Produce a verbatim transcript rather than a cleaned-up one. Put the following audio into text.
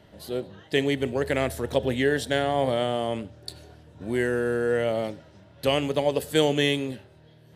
It's a thing we've been working on for a couple of years now. Um, we're uh, done with all the filming.